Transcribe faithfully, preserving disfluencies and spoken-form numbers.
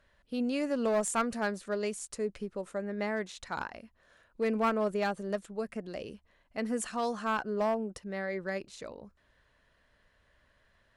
He knew the law sometimes released two people from the marriage tie, when one or the other lived wickedly, and his whole heart longed to marry Rachel.